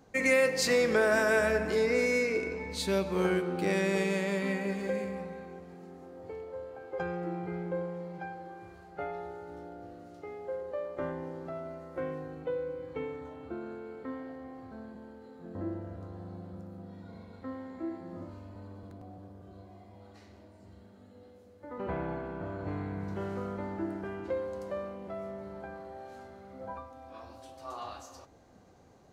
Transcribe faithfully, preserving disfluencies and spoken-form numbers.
알겠지만 잊어볼게.